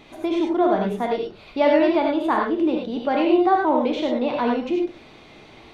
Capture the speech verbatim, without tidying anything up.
ते शुक्रवारी झाले। यावेळी त्यांनी सांगितले की परिणीता फाउंडेशनने आयोजित